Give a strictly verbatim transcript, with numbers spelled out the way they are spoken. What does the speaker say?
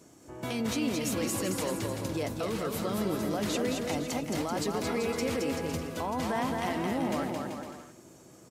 Ingeniously simple, yet overflowing with luxury and technological creativity. All that and more